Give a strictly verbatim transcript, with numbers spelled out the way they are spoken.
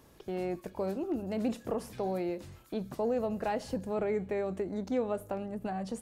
такої, ну, найбільш простої, і коли вам краще творити, от які у вас там, не знаю,